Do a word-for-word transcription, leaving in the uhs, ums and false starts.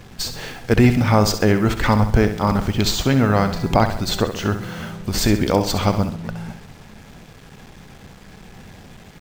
It even has a roof canopy, and if we just swing around to the back of the structure, we'll see we also have an